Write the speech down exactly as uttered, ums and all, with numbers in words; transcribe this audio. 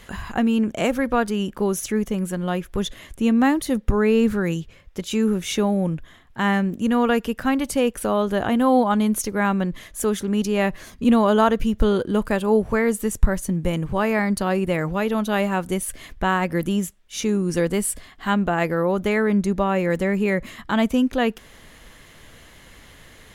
I mean, everybody goes through things in life, but the amount of bravery that you have shown, um, you know, like it kind of takes all the, I know on Instagram and social media, you know, a lot of people look at, oh, where's this person been? Why aren't I there? Why don't I have this bag or these shoes or this handbag, or, oh, they're in Dubai or they're here. And I think like,